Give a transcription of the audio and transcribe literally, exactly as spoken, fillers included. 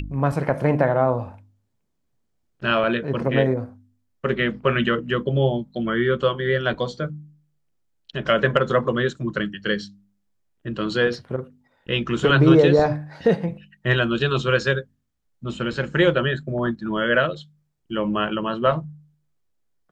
más cerca a treinta grados Ah, vale, el porque, promedio. porque bueno, yo, yo como, como he vivido toda mi vida en la costa, acá la temperatura promedio es como treinta y tres. Entonces, Pero e incluso qué en las envidia noches, ya. en las noches no suele ser, no suele ser frío también, es como veintinueve grados, lo más, lo más bajo.